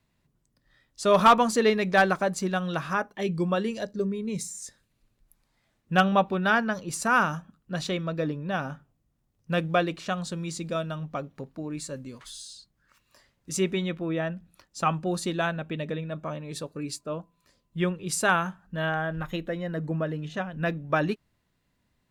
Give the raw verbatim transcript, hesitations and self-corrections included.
So habang sila'y naglalakad, silang lahat ay gumaling at luminis. Nang mapuna ng isa na siya'y magaling na, nagbalik siyang sumisigaw ng pagpupuri sa Diyos. Isipin niyo po yan, sampu sila na pinagaling ng Panginoong Jesucristo. Yung isa na nakita niya na gumaling siya, nagbalik